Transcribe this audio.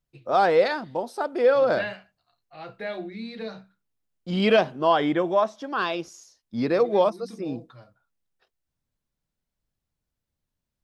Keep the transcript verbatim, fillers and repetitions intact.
Ah, é? Bom saber, ué. Até, até o Ira. Ira, não, Ira eu gosto demais. Ira eu Ira é gosto muito assim. bom, cara.